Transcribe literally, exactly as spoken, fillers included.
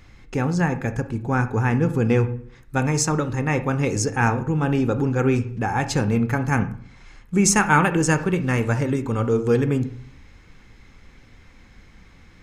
kéo dài cả thập kỷ qua của hai nước vừa nêu, và ngay sau động thái này, quan hệ giữa Áo, Romania và Bulgaria đã trở nên căng thẳng. Vì sao Áo lại đưa ra quyết định này và hệ lụy của nó đối với Liên minh?